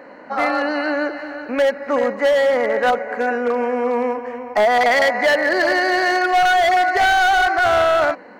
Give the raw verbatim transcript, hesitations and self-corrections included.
दिल में तुझे रख लूं ऐ जलवाए जाना।